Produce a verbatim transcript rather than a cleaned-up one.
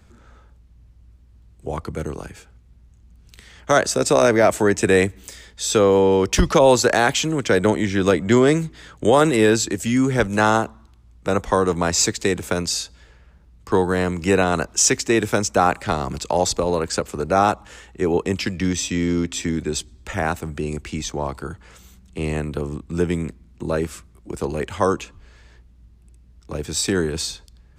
walk a better life. All right, so that's all I've got for you today. So two calls to action, which I don't usually like doing. One is, if you have not been a part of my six-day defense program, get on it. six day defense dot com. It's all spelled out except for the dot. It will introduce you to this path of being a peace walker and of living life with a light heart. Life is serious,